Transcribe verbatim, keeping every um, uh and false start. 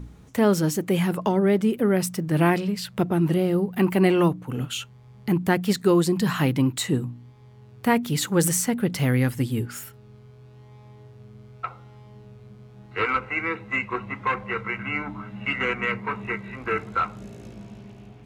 tells us that they have already arrested Rallis, Papandreou, and Kanelopoulos, and Takis goes into hiding too. Takis was the secretary of the youth.